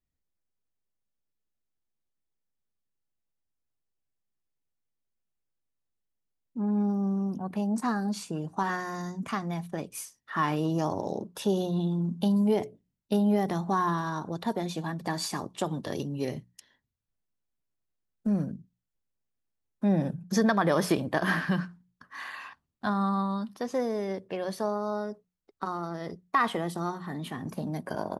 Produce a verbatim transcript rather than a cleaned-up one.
嗯，我平常喜欢看 Netflix，还有听音乐。音乐的话，我特别喜欢比较小众的音乐，嗯嗯，不是那么流行的。嗯，就是比如说，呃，大学的时候很喜欢听那个